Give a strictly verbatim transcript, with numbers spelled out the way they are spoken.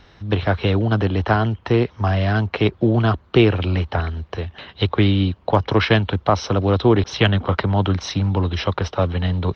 che è una delle tante, ma è anche una per le tante, e quei quattrocento e passa lavoratori siano in qualche modo il simbolo di ciò che sta avvenendo